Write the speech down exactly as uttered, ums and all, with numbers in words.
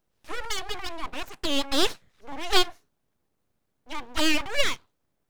พรุ่งนี้มีวันหยุดราชการนี้ดูได้เองหยุดยาวด้วย